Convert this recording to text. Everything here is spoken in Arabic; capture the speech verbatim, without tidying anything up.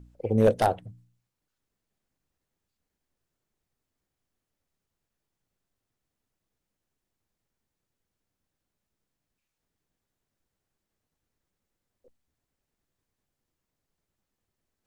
الأغنية بتاعته.